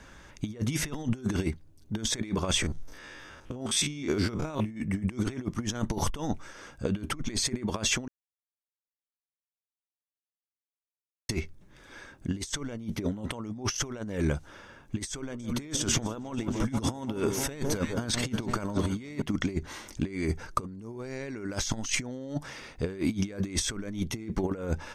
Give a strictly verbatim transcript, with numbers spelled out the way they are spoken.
il y a différents degrés de célébration. Donc si je pars du, du degré le plus important de toutes les célébrations, les solennités, on entend le mot solennel. Les solennités, ce sont vraiment les plus grandes fêtes inscrites au calendrier, toutes les, les comme Noël, l'Ascension. Euh, il y a des solennités pour la,